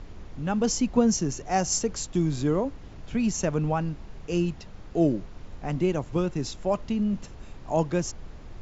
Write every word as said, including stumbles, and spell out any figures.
Number sequence is S six two zero three seven one eight O and date of birth is fourteenth August